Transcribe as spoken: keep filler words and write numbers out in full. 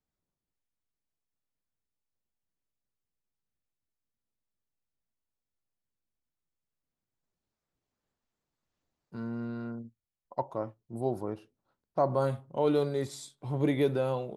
Hum, ok, vou ver. Tá bem, olha nisso. Obrigadão.